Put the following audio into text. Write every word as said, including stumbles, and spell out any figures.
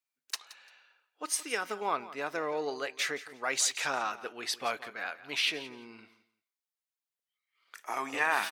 What's the other one? The other all-electric race car that we spoke about? Mission... Oh, yeah.